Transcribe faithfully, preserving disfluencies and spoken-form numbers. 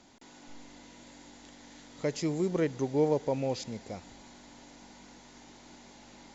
хочу выбрать другого помощника